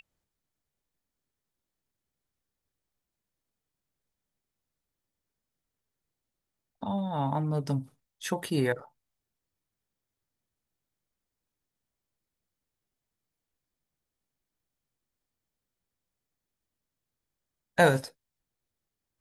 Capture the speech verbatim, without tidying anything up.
Aa, anladım. Çok iyi ya. Evet.